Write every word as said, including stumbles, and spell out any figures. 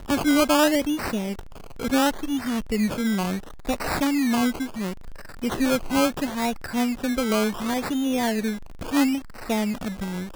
As we have already said, it often happens in life that some mighty hope which we were told to have come from below has in reality come from above.